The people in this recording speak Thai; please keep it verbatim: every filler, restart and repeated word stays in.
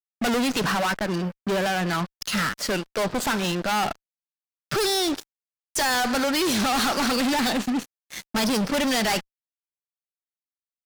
บรรลุนิติภาวะกันเยอะแล้วเนาะค่ะส่วนตัวผู้ฟังเองก็เพิ่งจะบรรลุนิติภาวะมาไม่นานหมายถึงผู้ดำเนินราย